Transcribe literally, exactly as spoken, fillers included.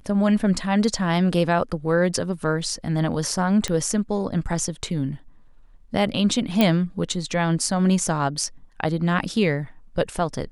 Someone from time to time gave out the words of a verse, and then it was sung to a simple, impressive tune. That ancient hymn, which has drowned so many sobs, I did not hear, but felt it.